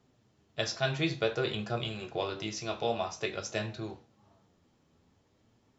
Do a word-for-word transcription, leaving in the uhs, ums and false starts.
as countries battle income inequality Singapore must take a stand too